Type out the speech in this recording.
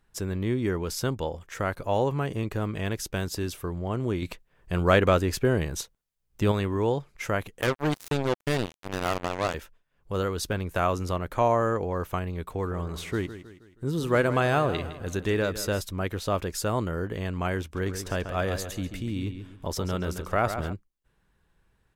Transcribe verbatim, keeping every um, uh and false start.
in the new year was simple: track all of my income and expenses for one week and write about the experience. The only rule: track every single penny in and out of my life, whether it was spending thousands on a car or finding a quarter on the street. This was right up my alley as a data-obsessed Microsoft Excel nerd and Myers-Briggs type I S T P, also known as the Craftsman.